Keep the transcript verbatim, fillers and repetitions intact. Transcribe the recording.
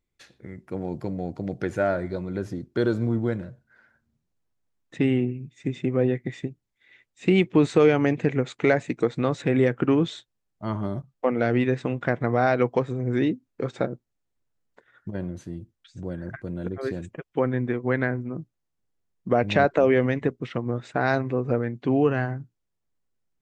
eh, como, como, como pesada, digámoslo así, pero es muy buena. Sí, sí, sí, vaya que sí. Sí, pues obviamente los clásicos, ¿no? Celia Cruz, Ajá, con La vida es un carnaval o cosas así. O sea, bueno, sí, pues, buena, buena a veces lección. te ponen de buenas, ¿no? Bachata, Ujú. obviamente, pues Romeo Santos, Aventura.